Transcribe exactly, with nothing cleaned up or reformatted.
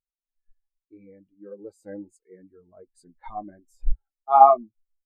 and your listens and your likes and comments. Um,